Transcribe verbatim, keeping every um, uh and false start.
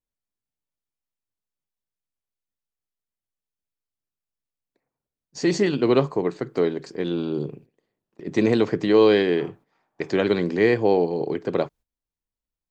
Sí, sí, lo conozco, perfecto. El, ex- el- ¿tienes el objetivo de, de estudiar algo en inglés o, o irte para